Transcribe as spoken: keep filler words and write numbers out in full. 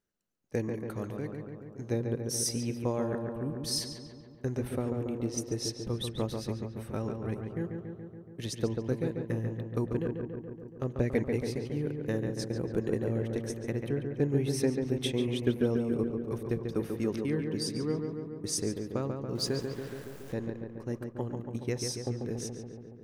then config, then cvar groups, and the file we need is this post-processing file right here. We just double click it and open it. I'm back in execute and it's going to open in our text editor. Then we simply change the value of, of depth of field here to zero. We save the file, close it, then click on yes on this